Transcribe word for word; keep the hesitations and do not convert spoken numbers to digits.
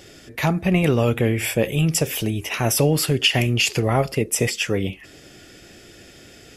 The company logo for Interfleet has also changed throughout its history.